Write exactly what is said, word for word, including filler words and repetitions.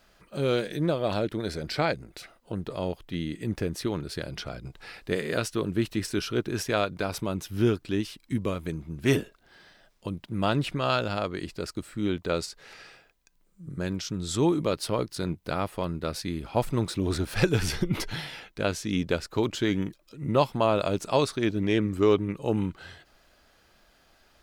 Äh, innere Haltung ist entscheidend. Und auch die Intention ist ja entscheidend. Der erste und wichtigste Schritt ist ja, dass man es wirklich überwinden will. Und manchmal habe ich das Gefühl, dass Menschen so überzeugt sind davon, dass sie hoffnungslose Fälle sind, dass sie das Coaching nochmal als Ausrede nehmen würden, um